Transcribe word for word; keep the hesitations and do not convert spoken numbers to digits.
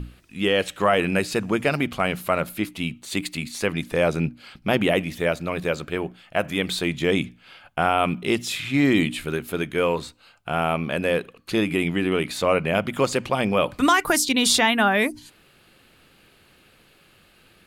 Yeah, it's great. And they said, we're going to be playing in front of fifty, sixty, seventy thousand, maybe eighty thousand, ninety thousand people at the M C G. Um, it's huge for the for the girls. Um, and they're clearly getting really, really excited now because they're playing well. But my question is, Shano,